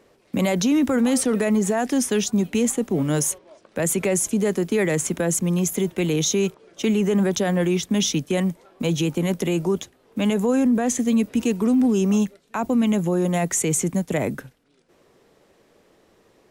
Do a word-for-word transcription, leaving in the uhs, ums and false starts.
Menaxhimi përmes organizatës është një pjesë e punës, pasi ka sfida të tjera sipas ministrit Peleshi, që lidhen veçanërisht me shitjen, me gjetjen e tregut, me nevojën mbasi të një pike grumbullimi apo me nevojën e aksesit në treg.